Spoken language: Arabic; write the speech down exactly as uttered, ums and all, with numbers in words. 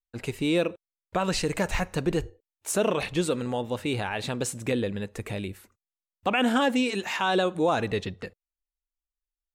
الكثير. بعض الشركات حتى بدأت تسرح جزء من موظفيها علشان بس تقلل من التكاليف. طبعا هذه الحالة واردة جدا.